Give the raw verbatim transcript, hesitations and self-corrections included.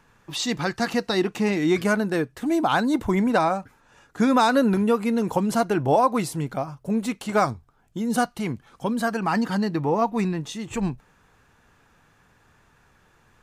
없이 발탁했다 이렇게 얘기하는데 틈이 많이 보입니다. 그 많은 능력 있는 검사들 뭐 하고 있습니까? 공직기강, 인사팀, 검사들 많이 갔는데 뭐 하고 있는지 좀